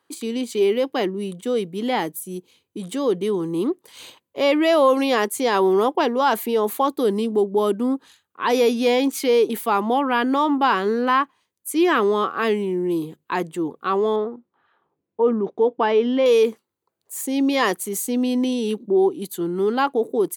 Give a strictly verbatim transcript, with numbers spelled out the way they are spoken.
oríṣiríṣi eré pẹ̀lú ijó ìbílẹ̀ àti ijó òde òní. Eré orin àti àwòrán pẹ̀lú àfihàn fọ́tò ní gbogbo ọdún. Ayẹyẹ ń ṣe ìfàmọ́ra nọ́mbà ńlá tí àwọn arìnrìn-àjò, àwọn olùkópa ilé símí àti símí ní ipò ìtùnú lákòókò tí